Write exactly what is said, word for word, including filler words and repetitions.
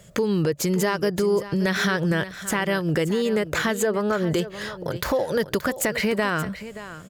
ꯄꯨꯝꯕ ꯆꯤꯟꯖꯥꯛ ꯑꯗꯨ ꯅꯍꯥꯛꯅ ꯆꯥꯔꯝꯒꯅꯤꯅ ꯊꯥꯖꯕ ꯉꯝꯗꯦ꯫ ꯑꯣꯟꯊꯣꯛꯅ ꯇꯨꯀꯠꯆꯈ꯭ꯔꯦꯗꯥ!